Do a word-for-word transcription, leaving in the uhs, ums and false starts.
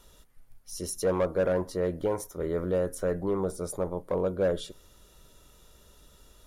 Система гарантий Агентства является одним из основополагающих